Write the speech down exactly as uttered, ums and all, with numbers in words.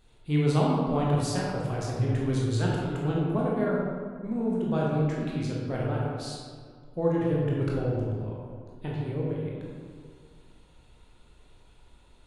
He was on the point of sacrificing him to his resentment when Guinevere, moved by the entreaties of Bradamachus, ordered him to withhold the blow, and he obeyed.